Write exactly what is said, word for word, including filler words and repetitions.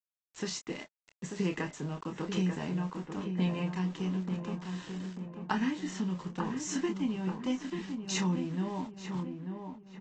そして生活のこと、経済のこと、人間関係のこと、あらゆるそのことを全てにおいて勝利の